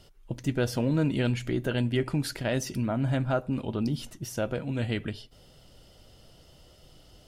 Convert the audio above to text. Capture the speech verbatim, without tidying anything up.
Ob die Personen ihren späteren Wirkungskreis in Mannheim hatten oder nicht, ist dabei unerheblich.